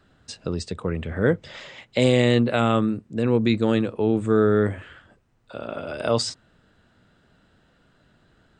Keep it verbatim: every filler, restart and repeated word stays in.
at least according to her. And um, then we'll be going over uh, else